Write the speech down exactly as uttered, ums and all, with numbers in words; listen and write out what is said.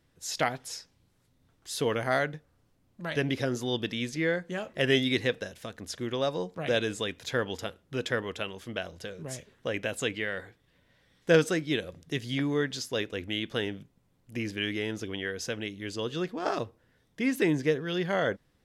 starts sort of hard, right, then becomes a little bit easier, yep, and then you get hit that fucking scooter level, right, that is like the turbo tu- the turbo tunnel from Battletoads, right, like that's like your that was like, you know, if you were just like like me playing these video games like when you're seven eight years old, you're like, wow, these things get really hard.